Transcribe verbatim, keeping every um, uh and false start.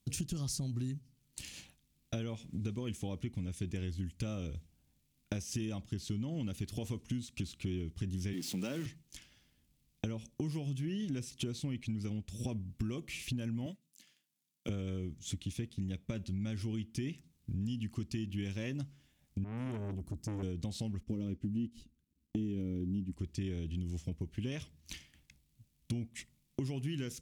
Twitter a semblé ? Alors, d'abord, il faut rappeler qu'on a fait des résultats assez impressionnants. On a fait trois fois plus que ce que prédisaient les sondages. Alors, aujourd'hui, la situation est que nous avons trois blocs, finalement, euh, ce qui fait qu'il n'y a pas de majorité, ni du côté du R N, ni euh, du côté euh, d'Ensemble pour la République, et euh, ni du côté euh, du Nouveau Front Populaire. Donc, aujourd'hui, la